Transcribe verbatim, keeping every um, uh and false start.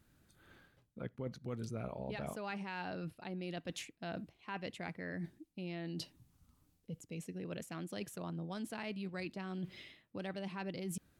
Like what, what is that all yeah, about? Yeah. So I have, I made up a, tr- a habit tracker, and it's basically what it sounds like. So on the one side, you write down whatever the habit is.